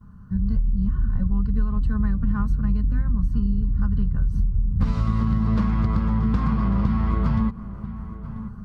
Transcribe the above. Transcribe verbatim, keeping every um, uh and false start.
And yeah, I will give you a little tour of my open house when I get there, and we'll see how the day goes.